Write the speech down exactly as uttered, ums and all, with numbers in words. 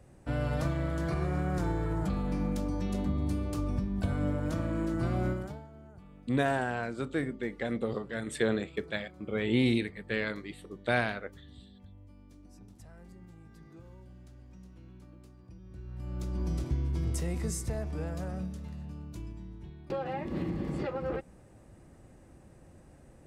Nah, yo te, te canto canciones que te hagan reír, que te hagan disfrutar. Take a step back.